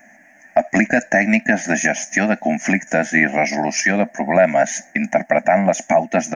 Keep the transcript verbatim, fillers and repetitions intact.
Aplica tècniques de gestió de conflictes i resolució de problemes, interpretant les pautes